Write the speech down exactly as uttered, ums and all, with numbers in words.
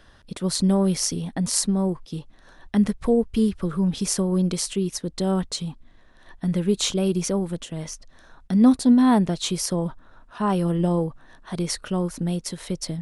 It was noisy and smoky, and the poor people whom he saw in the streets were dirty, and the rich ladies overdressed, and not a man that she saw, high or low, had his clothes made to fit him.